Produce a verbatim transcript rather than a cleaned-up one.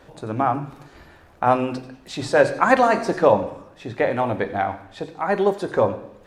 to the man, and she says, I'd like to come. She's getting on a bit now. She said, I'd love to come.